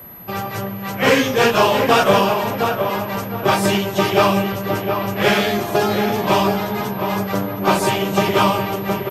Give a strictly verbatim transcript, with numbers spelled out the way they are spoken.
ای دلآورا بسیجیان